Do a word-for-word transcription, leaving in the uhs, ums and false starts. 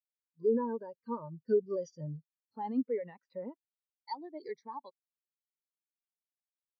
Blue Nile dot com, code LISTEN. Planning for your next trip? Elevate your travel